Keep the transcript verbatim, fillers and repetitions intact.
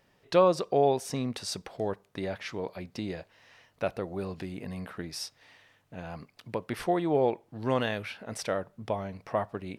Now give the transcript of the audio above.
It does all seem to support the actual idea that there will be an increase. Um, but before you all run out and start buying property